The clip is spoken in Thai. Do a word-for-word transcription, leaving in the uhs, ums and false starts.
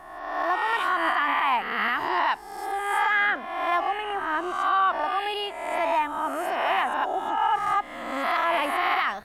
แล้วก็มาทำจานแตกนะคือแบบซ้ำแล้วก็ไม่มีความรับผิดชอบแล้วก็ไม่ได้แสดงความรู้สึกว่าอยากจะโอ้ขอโทษครับหรือจะอะไรสักอย่าง